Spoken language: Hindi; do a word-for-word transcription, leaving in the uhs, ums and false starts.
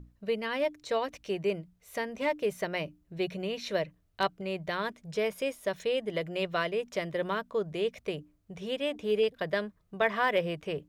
विनायक चौथ के दिन, संध्या के समय, विघ्नेश्वर, अपने दांत जैसे सफ़ेद लगने वाले चंद्रमा को देखते, धीरे धीरे कदम बढ़ा रहे थे.